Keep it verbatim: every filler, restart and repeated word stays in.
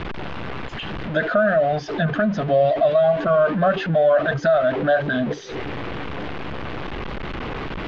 The kernels, in principle, allow for much more exotic methods.